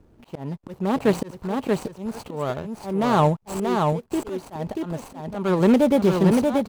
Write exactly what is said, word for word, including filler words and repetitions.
with mattresses mattresses in store, and now and now fifty percent on the September limited edition limited